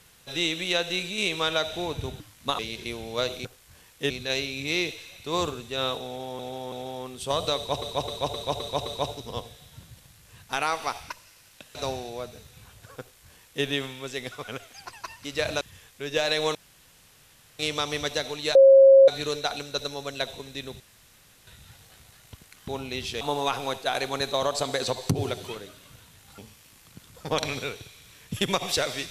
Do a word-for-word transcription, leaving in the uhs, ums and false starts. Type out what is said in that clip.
Di biyadihi malakutu ma'i wa ilaihi turja'un. Sadaqallah. Arafah. Tahu. Ini mesti kemana? Jejak rujak yang imami macam kuliah firun taklim tatamu ban lakum dinuk. Kulli syai. Mau mawah ngocak monitorot sampai sepuluh lagu. Imam Syafi'i